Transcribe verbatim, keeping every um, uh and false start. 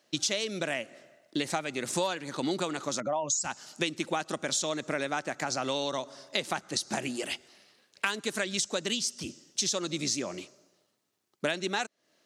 dicembre le fa venire fuori, perché comunque è una cosa grossa, ventiquattro persone prelevate a casa loro e fatte sparire. Anche fra gli squadristi ci sono divisioni. Brandy Martin